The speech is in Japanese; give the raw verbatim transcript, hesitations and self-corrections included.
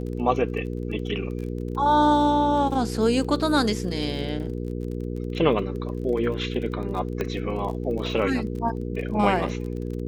混ぜてできるので、ああ、そういうことなんですね。そっちのがなんか応用してる感があって自分は面白いなっはいはいて思いはい。ますね。